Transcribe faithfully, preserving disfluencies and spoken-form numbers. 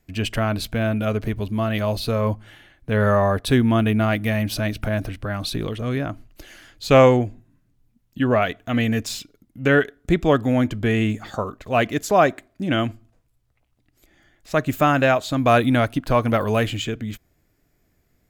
You're just trying to spend other people's money. Also, there are two Monday night games, Saints, Panthers, Browns, Steelers. Oh, yeah. So you're right. I mean, it's there. People are going to be hurt. Like, it's like, you know, it's like you find out somebody, you know, I keep talking about relationship. You